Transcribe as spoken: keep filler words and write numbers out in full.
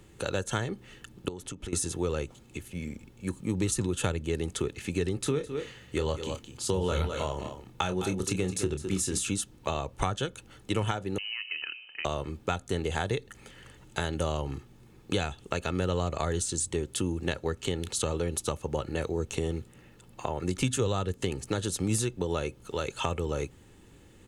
at that time, those two places were like, if you you, you basically would try to get into it. If you get into it, you're lucky. You're lucky. So like, like um, I was I able was to get into the Beats and Streets uh, project. They don't have enough. Um, back then they had it, and um, yeah, like I met a lot of artists there too, networking. So I learned stuff about networking. Um, they teach you a lot of things, not just music, but like like how to like